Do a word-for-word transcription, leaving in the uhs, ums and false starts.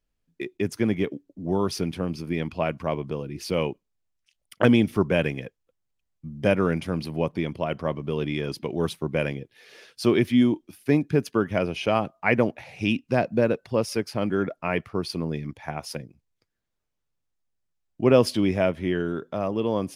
it's going to get worse in terms of the implied probability. So, I mean, for betting it, better in terms of what the implied probability is, but worse for betting it. So if you think Pittsburgh has a shot, I don't hate that bet at plus six hundred. I personally am passing. What else do we have here? A little on